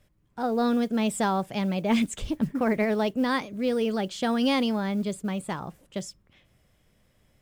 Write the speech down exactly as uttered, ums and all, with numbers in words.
alone with myself and my dad's camcorder, like not really like showing anyone, just myself, just